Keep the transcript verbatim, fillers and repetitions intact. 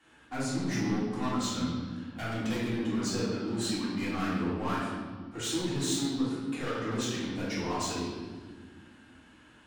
As usual, Coniston, having taken into his head that Lucy would be an ideal wife, pursued his suit with characteristic impetuosity.